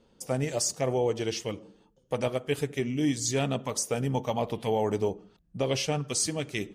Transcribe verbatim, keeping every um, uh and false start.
پاکستاني عسكر ووجل شول. په دغه پیښه کې لوی زیان پاکستاني مقاماتو ته وړېدو. دغه شان په سیمه کې